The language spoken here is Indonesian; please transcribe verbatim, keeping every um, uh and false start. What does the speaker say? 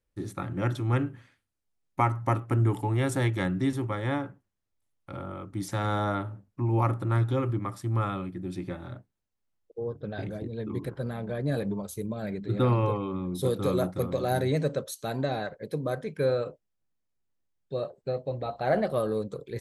standar, cuman part-part pendukungnya saya ganti supaya eh, bisa keluar tenaga lebih maksimal gitu sih Kak. Oh, Kayak tenaganya gitu. lebih ke tenaganya lebih maksimal gitu ya untuk Betul, so betul, untuk la- betul. untuk larinya tetap standar. Itu berarti ke pe- ke pembakarannya kalau untuk